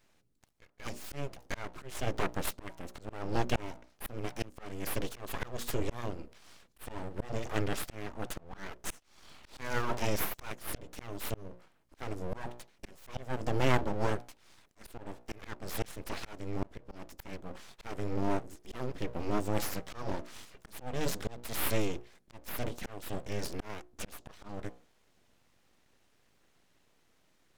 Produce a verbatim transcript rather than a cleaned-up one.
I think I appreciate that perspective because when I look at some of the infighting in city council, I was too young to really understand or to watch how a stacked city council kind of worked in favor of the mayor, but worked sort of in opposition to having more people at the table, having more young people, more voices of color. So it is good to see that city council is not just beholden